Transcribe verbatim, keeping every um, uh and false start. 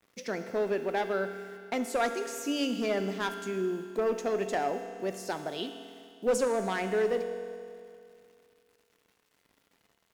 during COVID, whatever. And so I think seeing him have to go toe-to-toe with somebody was a reminder that